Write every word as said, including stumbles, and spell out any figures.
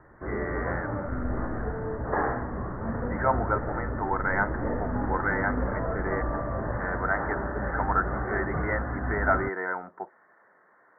E, diciamo che al momento vorrei anche, vorrei anche mettere, eh, vorrei anche diciamo, raggiungere dei clienti per avere un po'